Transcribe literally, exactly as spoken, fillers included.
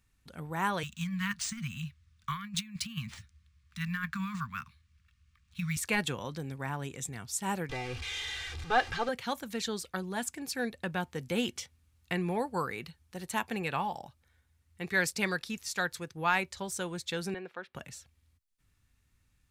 a rally in that city on Juneteenth did not go over well. He rescheduled, and the rally is now Saturday. But public health officials are less concerned about the date and more worried that it's happening at all. N P R's Tamara Keith starts with why Tulsa was chosen in the first place.